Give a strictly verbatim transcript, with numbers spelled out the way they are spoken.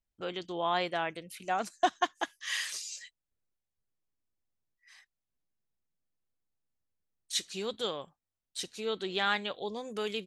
Böyle dua ederdin filan. Çıkıyordu. Çıkıyordu. Yani onun böyle